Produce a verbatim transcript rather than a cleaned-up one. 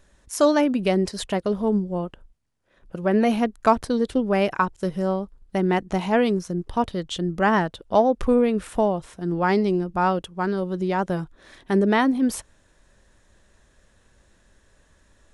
So they began to straggle homeward. But when they had got a little way up the hill, they met the herrings and pottage and bread, all pouring forth and winding about one over the other, and the man himself